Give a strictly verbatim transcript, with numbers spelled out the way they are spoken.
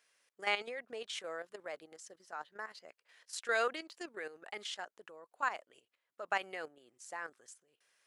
Lanyard made sure of the readiness of his automatic, strode into the room, and shut the door quietly, but by no means soundlessly.